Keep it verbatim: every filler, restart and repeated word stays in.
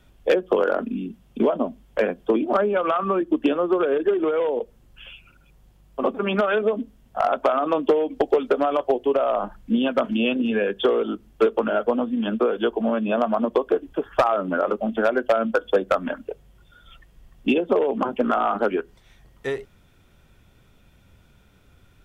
eso, ¿verdad? Y, y bueno, eh, estuvimos ahí hablando, discutiendo sobre ello, y luego, cuando terminó eso, aclarando en todo un poco el tema de la postura mía también, y de hecho el de poner a conocimiento de ellos cómo venía la mano, todos que estos saben, ¿verdad? Los concejales saben perfectamente. Y eso más que nada, Javier. Eh.